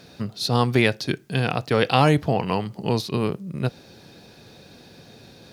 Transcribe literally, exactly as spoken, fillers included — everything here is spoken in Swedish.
Så han vet hur, att jag är arg på honom. Och så,